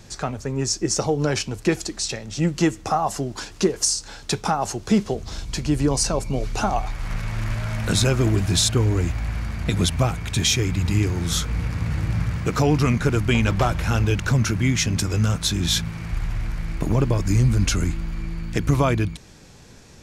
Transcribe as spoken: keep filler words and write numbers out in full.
This kind of thing is, is the whole notion of gift exchange. You give powerful gifts to powerful people to give yourself more power. As ever with this story, it was back to shady deals. The cauldron could have been a backhanded contribution to the Nazis. But what about the inventory? It provided